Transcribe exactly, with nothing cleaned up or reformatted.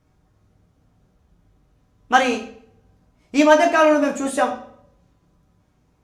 మరి ఈ మధ్య కాలంలో మేము చూసాం